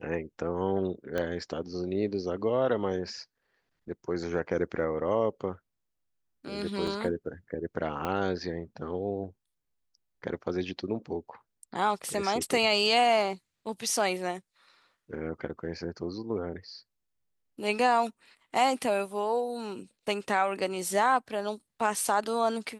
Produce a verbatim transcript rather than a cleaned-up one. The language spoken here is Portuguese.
É, então, é Estados Unidos agora, mas depois eu já quero ir para a Europa, aí depois eu Uhum. quero ir para quero ir para a Ásia, então quero fazer de tudo um pouco. Ah, o que você Conhecer mais tem tudo. aí é opções, né? É, eu quero conhecer todos os lugares. Legal. É, então eu vou tentar organizar para não passar do ano que